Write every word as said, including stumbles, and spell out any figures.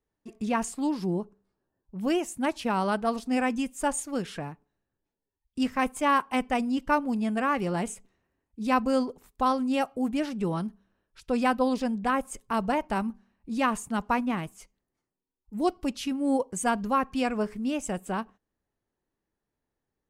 я служу, вы сначала должны родиться свыше. И хотя это никому не нравилось, я был вполне убежден, что я должен дать об этом ясно понять. Вот почему за два первых месяца